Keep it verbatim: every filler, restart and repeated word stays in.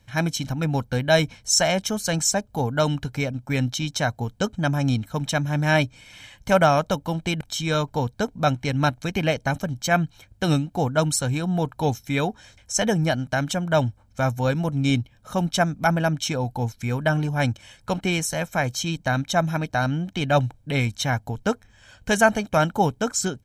hai mươi chín tháng mười một tới đây sẽ chốt danh sách cổ đông thực hiện quyền chi trả cổ tức năm hai nghìn không trăm hai mươi hai. Theo đó, tổng công ty chia cổ tức bằng tiền mặt với tỷ lệ tám phần trăm, tương ứng cổ đông sở hữu một cổ phiếu sẽ được nhận tám trăm đồng, và với một nghìn không trăm ba mươi lăm triệu cổ phiếu đang lưu hành, công ty sẽ phải chi tám trăm hai mươi tám tỷ đồng để trả cổ tức. Thời gian thanh toán cổ tức dự